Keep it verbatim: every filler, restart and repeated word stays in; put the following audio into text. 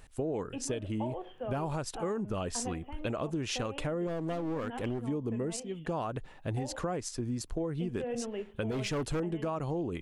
For, said he, thou hast earned thy sleep, and others shall carry on thy work and reveal the mercy of God and his Christ to these poor heathens, and they shall turn to God wholly,